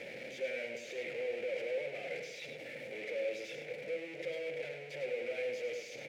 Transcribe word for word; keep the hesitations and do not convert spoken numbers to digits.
giant stakeholder for all arts, because the root of and terrorizes